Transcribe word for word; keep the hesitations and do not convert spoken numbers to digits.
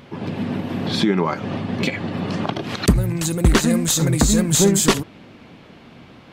See you in a while. Okay.